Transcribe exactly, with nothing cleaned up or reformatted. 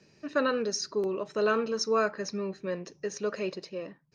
The San Fernando School of the Landless Workers Movement is located here.